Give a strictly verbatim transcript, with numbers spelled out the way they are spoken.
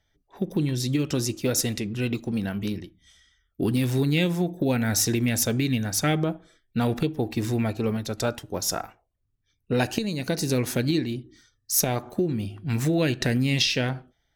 huku nyuzi joto zikiwa sentigredi kumi na mbili. Unyevu unyevu kuwa na asilimia sabini na saba na upepo ukivuma kilomita tatu kwa saa. Lakini nyakati za alfajiri saa kumi mvua itanyesha